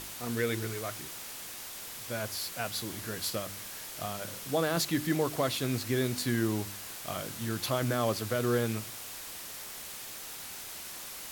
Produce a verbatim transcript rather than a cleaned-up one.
I'm really, really lucky. That's absolutely great stuff. I uh, want to ask you a few more questions, get into uh, your time now as a veteran,